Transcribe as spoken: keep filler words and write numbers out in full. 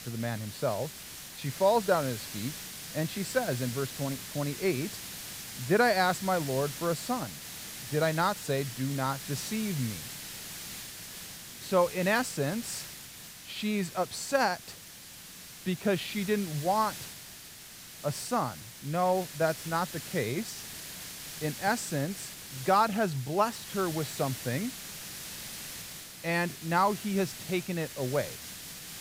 to the man himself. She falls down at his feet, and she says in verse twenty, twenty-eight, "Did I ask my Lord for a son? Did I not say, 'Do not deceive me'?" So in essence, she's upset because she didn't want a son. No, that's not the case. In essence, God has blessed her with something, and now he has taken it away.